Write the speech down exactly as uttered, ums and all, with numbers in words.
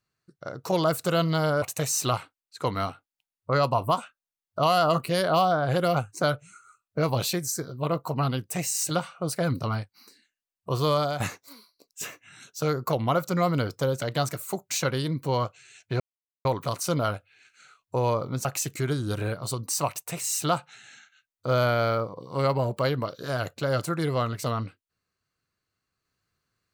kolla efter en uh, Tesla, så kommer jag. Och jag bara, va? Ja, okej, okay, ja, hejdå. Så här. Och jag bara, shit, vadå, kommer han i Tesla och ska hämta mig? Och så, så kom han efter några minuter, så här, ganska fort körde in på hållplatsen där. Och med taxikurir, alltså en svart Tesla. Uh, och jag bara hoppade in, bara, jäklar, jag trodde det var en, liksom en